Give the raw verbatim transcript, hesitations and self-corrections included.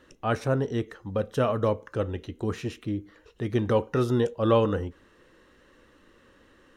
آشا نے ایک بچہ اڈاپٹ کرنے کی کوشش کی لیکن ڈاکٹرز نے الاؤ نہیں